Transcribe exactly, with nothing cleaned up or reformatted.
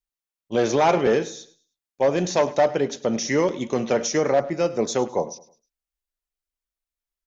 Les larves poden saltar per expansió i contracció ràpida del seu cos.